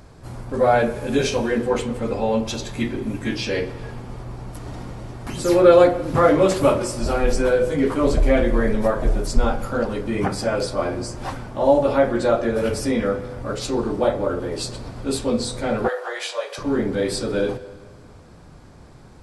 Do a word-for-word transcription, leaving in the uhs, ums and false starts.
provide additional reinforcement for the hull just to keep it in good shape. So what I like probably most about this design is that I think it fills a category in the market that's not currently being satisfied. Is all the hybrids out there that I've seen are, are sort of whitewater based. This one's kind of recreationally touring based, so that